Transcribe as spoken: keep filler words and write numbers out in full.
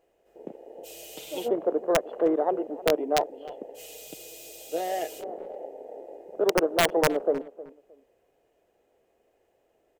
Looking for the correct speed, one hundred thirty knots. There. A little bit of nozzle on the thing.